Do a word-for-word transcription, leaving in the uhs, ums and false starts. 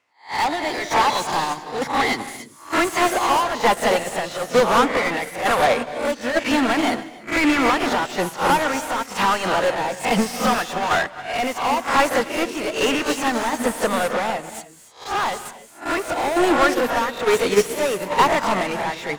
Elevate your travel style with Quince. Quince has all the jet-setting essentials you'll want for your next getaway, like European linen, premium luggage options, auto-restocked Italian leather bags, and so much more. And it's all priced at fifty to eighty percent less than similar brands. Plus, Quince only works with factories that use safe and ethical manufacturing